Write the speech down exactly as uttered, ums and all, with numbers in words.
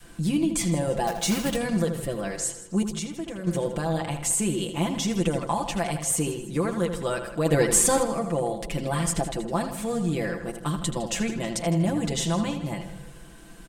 You need to know about Juvederm lip fillers. With Juvederm Volbella X C and Juvederm Ultra X C, your lip look, whether it's subtle or bold, can last up to one full year with optimal treatment and no additional maintenance.